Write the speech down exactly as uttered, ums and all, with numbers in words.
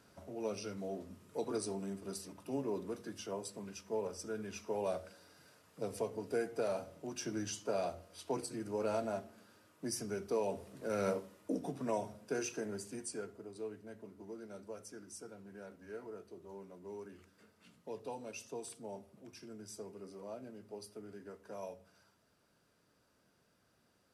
Ulažemo u obrazovnu infrastrukturu od vrtića, osnovnih škola, srednjih škola, fakulteta, učilišta, sportskih dvorana. Mislim da je to e, ukupno teška investicija kroz ovih nekoliko godina, dva zarez sedam milijardi eura. To dovoljno govori o tome što smo učinili sa obrazovanjem i postavili ga kao